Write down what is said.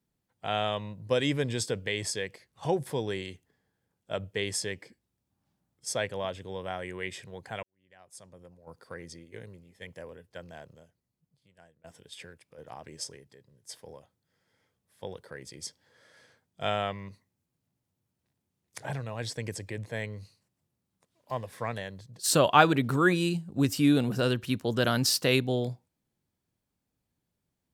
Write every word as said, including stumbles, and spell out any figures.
Um, but even just a basic, hopefully a basic psychological evaluation will kind of weed out some of the more crazy. I mean, you think that would have done that in the United Methodist Church, but obviously it didn't. It's full of, full of crazies. Um, I don't know. I just think it's a good thing on the front end. So I would agree with you and with other people that unstable